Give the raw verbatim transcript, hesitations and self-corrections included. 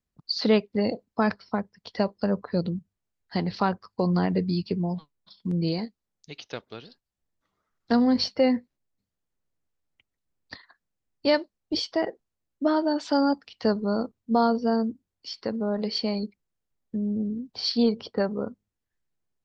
Sürekli farklı farklı kitaplar okuyordum. Hani farklı konularda bilgim olsun diye. Ne kitapları? Ama işte ya işte bazen sanat kitabı, bazen işte böyle şey hmm, şiir kitabı.